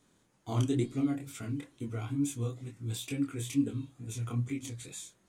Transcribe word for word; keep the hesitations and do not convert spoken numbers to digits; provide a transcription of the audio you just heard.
On the diplomatic front, Ibrahim's work with Western Christendom was a complete success.